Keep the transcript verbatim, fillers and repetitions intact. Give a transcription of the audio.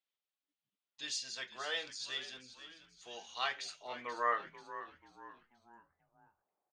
This is a grand season for hikes on the road.